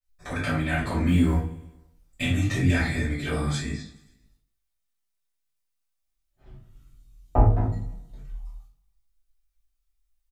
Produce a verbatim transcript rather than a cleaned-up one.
por caminar conmigo en este viaje de microdosis.